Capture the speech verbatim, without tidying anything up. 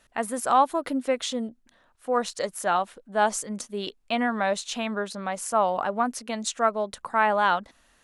As this awful conviction forced itself thus into the innermost chambers of my soul, I once again struggled to cry aloud,